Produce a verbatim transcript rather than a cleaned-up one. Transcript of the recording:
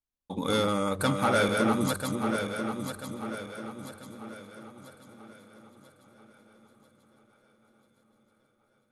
آه، كم حلقة كل جزء؟ كم حلقة؟